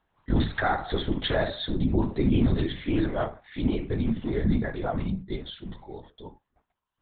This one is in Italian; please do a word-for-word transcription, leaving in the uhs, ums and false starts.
Lo scarso successo di botteghino del film finì per influire negativamente sul corto.